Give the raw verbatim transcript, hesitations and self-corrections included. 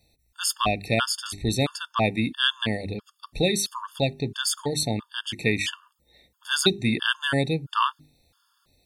This podcast is presented by the Ed Narrative, a place for reflective discourse on education. Visit the ed narrative dot com.